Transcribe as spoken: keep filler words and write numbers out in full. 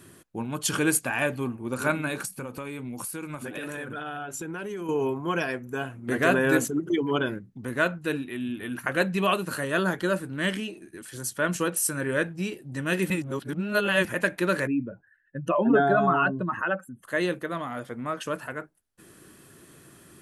والماتش خلص تعادل ودخلنا اكسترا تايم وخسرنا في ده كان الاخر. هيبقى سيناريو مرعب، ده ده كان هيبقى بجد سيناريو مرعب. بجد ال ال الحاجات دي بقعد اتخيلها كده في دماغي، في فاهم شويه السيناريوهات دي دماغي في في حتت كده غريبه. انت عمرك كده ما قعدت انا مع حالك تتخيل كده مع في دماغك شويه حاجات؟